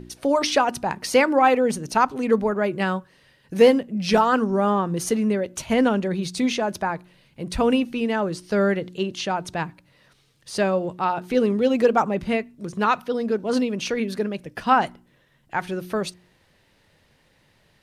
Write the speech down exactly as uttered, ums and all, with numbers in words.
Four shots back. Sam Ryder is at the top leaderboard right now. Then Jon Rahm is sitting there at ten under. He's two shots back. And Tony Finau is third at eight shots back. So uh, feeling really good about my pick. Was not feeling good. Wasn't even sure he was going to make the cut after the first